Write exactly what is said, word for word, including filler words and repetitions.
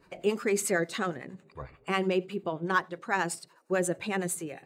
increased serotonin right. and made people not depressed was a panacea.